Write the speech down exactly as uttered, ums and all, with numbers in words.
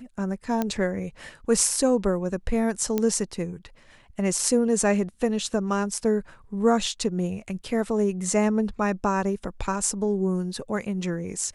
on the contrary, was sober with apparent solicitude, and as soon as I had finished the monster rushed to me and carefully examined my body for possible wounds or injuries.